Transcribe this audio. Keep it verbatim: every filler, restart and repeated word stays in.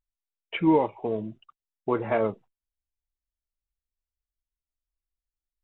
two of whom would have